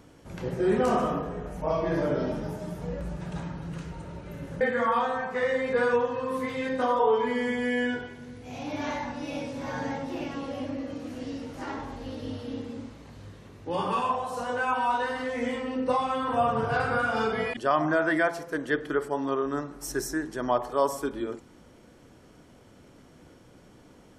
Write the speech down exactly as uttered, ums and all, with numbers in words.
اجعل كيدهم في تضليل Camilerde gerçekten cep telefonlarının sesi cemaati rahatsız ediyor.